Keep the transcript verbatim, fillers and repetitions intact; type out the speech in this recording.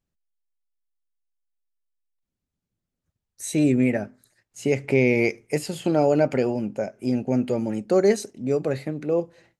Sí, mira, si es que esa es una buena pregunta. Y en cuanto a monitores, yo, por ejemplo,